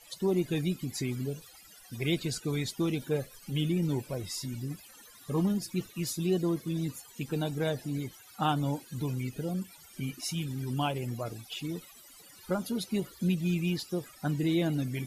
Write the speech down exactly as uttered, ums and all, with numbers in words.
историка Вики Циглер, греческого историка Мелину Пайсиду, румынских исследовательниц иконографии Анну Думитрон и Сильвию Марин Баруччи, французских медиевистов Андриана Белькова,